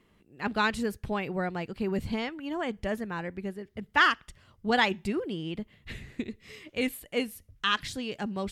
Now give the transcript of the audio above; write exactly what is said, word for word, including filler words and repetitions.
I've gotten to this point where I'm like, okay, with him, you know what? It doesn't matter because it, in fact, what I do need is is actually emotional